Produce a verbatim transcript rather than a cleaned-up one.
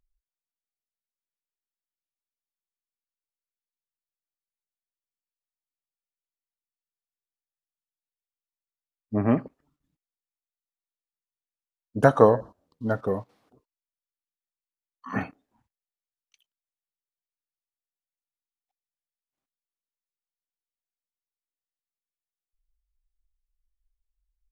Mhm. D'accord, d'accord.